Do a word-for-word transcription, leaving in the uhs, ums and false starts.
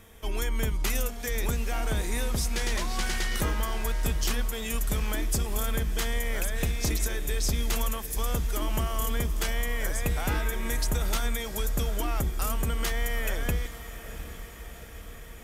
Women built that, when got a hip snatch. Come on with the drip and you can make two hundred bands. She said that she wanna fuck on my OnlyFans. I done mixed the honey with the wop, I'm the man.